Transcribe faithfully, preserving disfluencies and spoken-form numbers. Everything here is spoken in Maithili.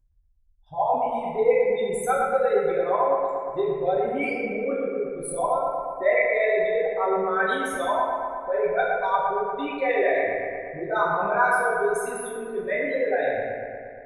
हम ई देख निःशब्द रहि गेलहुँ जे बरही मूल रूपसँ तय कयल गेल अलमारीसँ पैघक आपूर्ति कयलनि, मुदा हमरासँ बेसी शुल्क नहि लेलनि।